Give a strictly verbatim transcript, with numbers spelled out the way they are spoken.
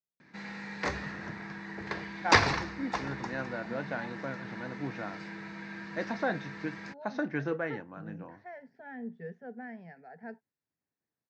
看剧情是什么样的？主要讲一个关于什么样的故事啊？哎，他算角，他算角色扮演吗？那种？不太算角色扮演吧，他